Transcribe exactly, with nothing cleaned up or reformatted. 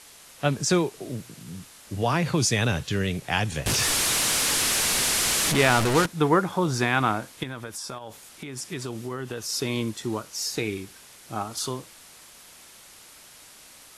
Um, so why Hosanna during Advent? Yeah, the word the word Hosanna in of itself is is a word that's saying to what? Save. Uh, so